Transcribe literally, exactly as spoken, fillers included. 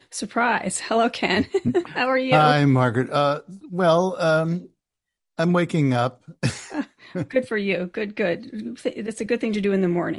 Surprise. Hello, Ken. How are you? Hi, Margaret. Uh, well, um, I'm waking up. Good for you. Good, good. It's a good thing to do in the morning.